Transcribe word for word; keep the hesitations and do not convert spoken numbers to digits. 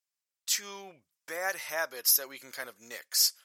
two bad habits that we can kind of nix.